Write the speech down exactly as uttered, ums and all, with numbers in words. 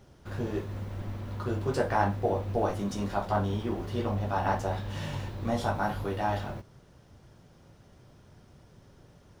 คือคือผู้จัดการป่วยป่วยจริงๆครับตอนนี้อยู่ที่โรงพยาบาลอาจจะไม่สามารถคุยได้ครับ